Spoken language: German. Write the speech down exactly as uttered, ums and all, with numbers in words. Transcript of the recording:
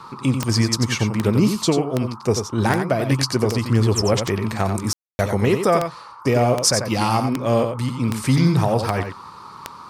interessiert es mich schon wieder nicht so. Und das Langweiligste, was ich mir so vorstellen kann, ist der Ergometer, der seit Jahren äh, wie in vielen Haushalten